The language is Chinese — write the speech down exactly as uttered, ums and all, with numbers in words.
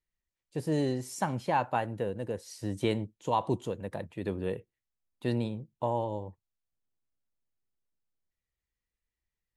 就是上下班的那个时间抓不准的感觉，对不对？就是你哦，